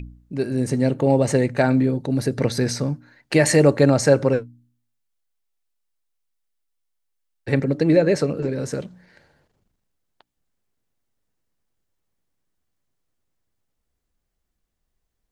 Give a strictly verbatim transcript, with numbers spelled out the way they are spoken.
de, de enseñar cómo va a ser el cambio, cómo es el proceso, qué hacer o qué no hacer. Por ejemplo, no tengo idea de eso, ¿no? Debería de hacer.